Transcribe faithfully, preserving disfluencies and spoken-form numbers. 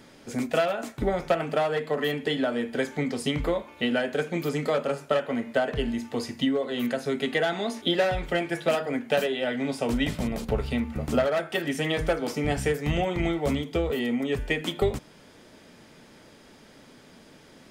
Las entradas, y bueno, está la entrada de corriente y la de tres punto cinco. eh, La de tres punto cinco de atrás es para conectar el dispositivo en caso de que queramos, y la de enfrente es para conectar eh, algunos audífonos, por ejemplo. La verdad que el diseño de estas bocinas es muy muy bonito, eh, muy estético.